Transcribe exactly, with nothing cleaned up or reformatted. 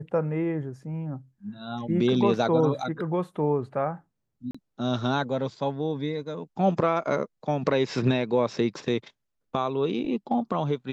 sertanejo, assim, ó. Não, Fica beleza. Agora, eu- gostoso, fica ag- gostoso, tá? aham, agora eu só vou ver, eu comprar, ah, comprar esses negócios aí que você falou aí e comprar um